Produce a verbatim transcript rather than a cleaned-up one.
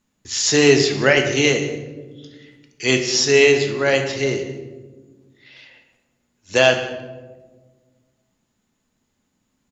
It says right here, it says right here that